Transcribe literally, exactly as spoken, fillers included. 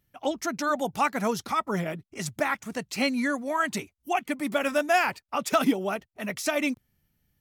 Ultra-durable pocket hose Copperhead is backed with a ten-year warranty. What could be better than that? I'll tell you what, an exciting